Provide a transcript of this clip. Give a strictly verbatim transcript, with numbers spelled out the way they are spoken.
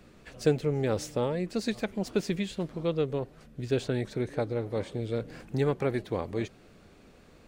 centrum miasta i dosyć taką specyficzną pogodę, bo widać na niektórych kadrach właśnie, że nie ma prawie tła. Bo